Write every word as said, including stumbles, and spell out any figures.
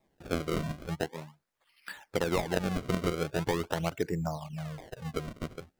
eh, un poco. Pero yo, obviamente, desde el punto de vista de marketing, no, no,